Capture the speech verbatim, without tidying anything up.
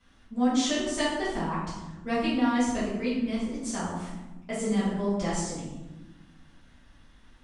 One should accept the fact, recognized by the Greek myth itself, as inevitable destiny.